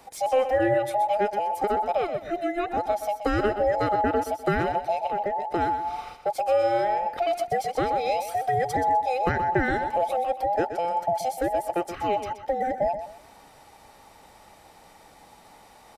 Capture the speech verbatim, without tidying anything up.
지지들 준비가 괜찮은데 하늘로 받았을 때 뭐가 받았을 때 대결됩니다. 지금 클래식 시즌이 수도 전기 나왔다. 대선 같은 것도 동시 서비스가 잘 작동하고